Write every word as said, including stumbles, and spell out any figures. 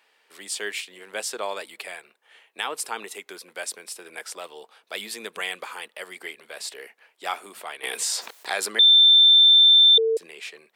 researched, and you've invested all that you can. Now it's time to take those investments to the next level by using the brand behind every great investor, Yahoo Finance. As America's nation,